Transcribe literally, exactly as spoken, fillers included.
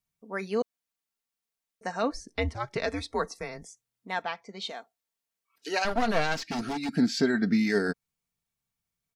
where you'll the host and talk to other sports fans. Now back to the show. Yeah, I wanted to ask you who you consider to be your